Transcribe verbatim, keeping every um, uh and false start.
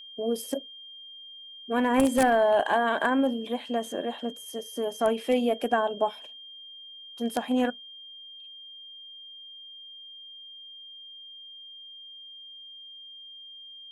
والص- وانا عايزة أ- اعمل رحلة رحلة س- س- صيفية كده على البحر. تنصحيني أروح؟